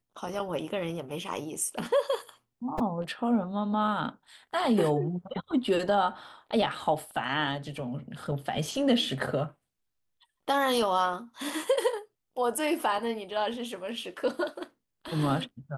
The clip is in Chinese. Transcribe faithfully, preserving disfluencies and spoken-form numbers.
好像我一个人也没啥意思。哦，超人妈妈，那有没有觉得，哎呀，好烦啊，这种很烦心的时刻？当然有啊，我最烦的你知道是什么时刻？什么？